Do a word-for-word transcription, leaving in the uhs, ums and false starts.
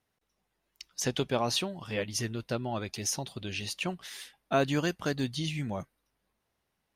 Cette opération, réalisée notamment avec les centres de gestion, a duré près de dix-huit mois.